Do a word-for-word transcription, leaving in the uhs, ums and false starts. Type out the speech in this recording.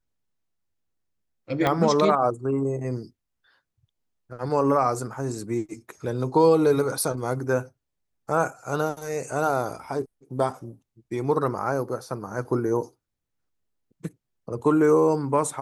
ما يا عم بيحبوش والله كده. العظيم، يا عم والله العظيم حاسس بيك، لان كل اللي بيحصل معاك ده انا انا انا حي... بع- بيمر معايا وبيحصل معايا كل يوم. انا كل يوم بصحى